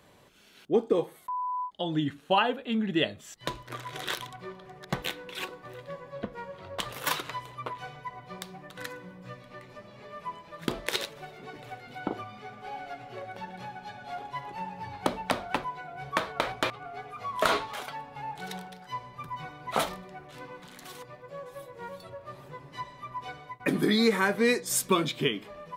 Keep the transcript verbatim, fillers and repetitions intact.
What the f? Only five ingredients. And there you have it, sponge cake.